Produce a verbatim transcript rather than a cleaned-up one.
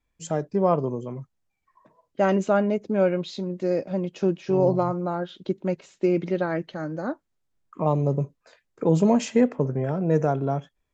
müsaitliği vardır o zaman. Yani zannetmiyorum şimdi hani çocuğu Hmm, olanlar gitmek isteyebilir erkenden. anladım. O zaman şey yapalım ya, ne derler?